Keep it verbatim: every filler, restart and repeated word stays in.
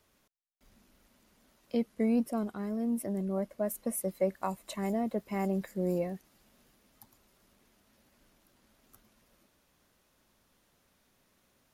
It breeds on islands in the Northwest Pacific off China, Japan and Korea.